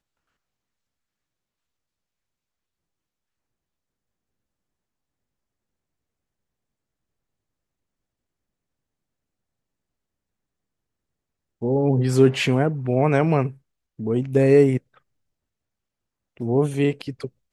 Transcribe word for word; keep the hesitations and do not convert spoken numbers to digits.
Pô, o risotinho é bom, né, mano? Boa ideia aí. Vou ver aqui.